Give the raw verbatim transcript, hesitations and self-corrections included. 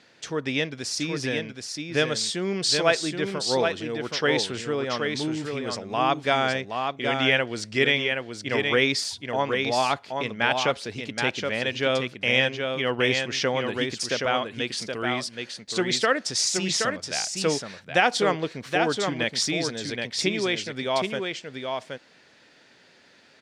toward the end of the season, the end of the season them assume them slightly assume different roles. Slightly you know, where Trace was really on the move. He was a lob guy. You know, Indiana was getting, Indiana was you know, Race, you know, on the block in matchups that he could take advantage of, and you know, Race was showing that he could step out and make some threes. So we started to see some of that. So that's what I'm looking forward to next season: is a continuation of the offense.